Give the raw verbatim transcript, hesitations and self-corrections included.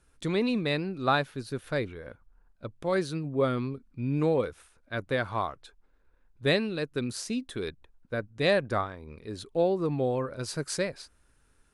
To many men, life is a failure. A poison worm gnaweth at their heart. Then let them see to it that their dying is all the more a success.